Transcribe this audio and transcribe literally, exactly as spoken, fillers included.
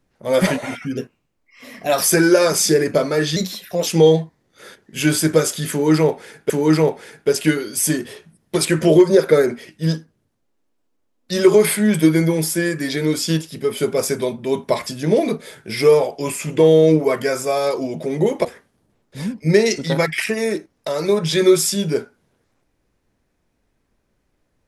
en Afrique du Sud. Alors celle-là, si elle est pas magique, franchement, je sais pas ce qu'il faut aux gens. Faut aux gens. Parce que c'est. Parce que pour revenir quand même, il, il refuse de dénoncer des génocides qui peuvent se passer dans d'autres parties du monde, genre au Soudan ou à Gaza ou au Congo, Mhm. mais Tout il à va fait. créer un autre génocide